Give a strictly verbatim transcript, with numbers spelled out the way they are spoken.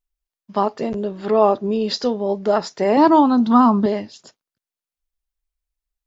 Wat yn de wrâld miensto wol datst dêr oan it dwaan bist?